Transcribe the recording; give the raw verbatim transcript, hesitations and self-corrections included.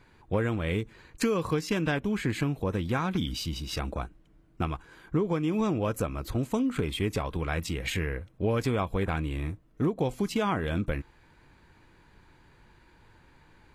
我认为这和现代都市生活的压力息息相关。那么如果您问我怎么从风水学角度来解释，我就要回答您，如果夫妻二人本